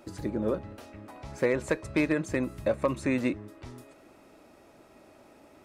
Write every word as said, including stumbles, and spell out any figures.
വെച്ചിരിക്കുന്നത് sales experience in F M C G